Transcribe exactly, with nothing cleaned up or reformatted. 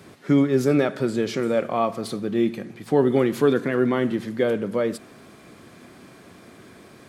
who is in that position or that office of the deacon. Before we go any further, can I remind you, if you've got a device,